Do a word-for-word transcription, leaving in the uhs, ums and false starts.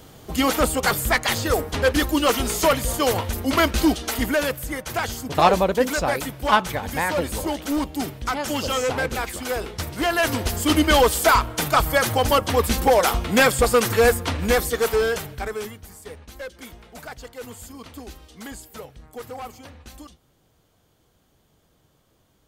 Qui ont tension cap saccager et bien qu'on a une solution ou même tout qui veut retirer tâche sous automotive insight, I'm John McElroy. Pour tout à cause de remède naturel. Relève-nous sous numéro ça qu'a fait commande produit pour là neuf soixante-treize neuf cinquante et un quatre-vingt-huit dix-sept et puis ou qu'a checker nous surtout Miss Flow côté où jouer tout